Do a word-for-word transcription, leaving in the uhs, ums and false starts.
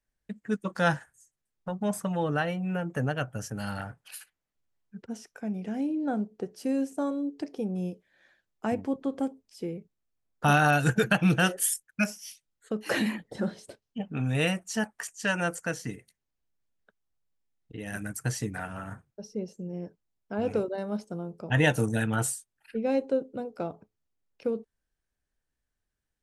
スクとか、そもそも ライン なんてなかったしな。確かに ライン なんて中さんの時に iPod Touch ああ、うわ懐かしい。そっからやってました。めちゃくちゃ懐かしい。いや、懐かしいな。懐かしいですね。ありがとうございました。なんか、ありがとうございます。意外となんか、今日